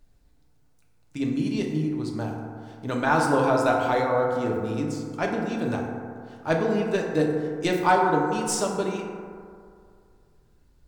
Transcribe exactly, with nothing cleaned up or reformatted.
The immediate need was met. You know, Maslow has that hierarchy of needs. I believe in that. I believe that, that if I were to meet somebody